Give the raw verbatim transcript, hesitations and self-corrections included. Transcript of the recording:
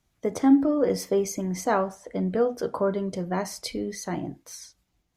The temple is facing south and built according to Vastu science.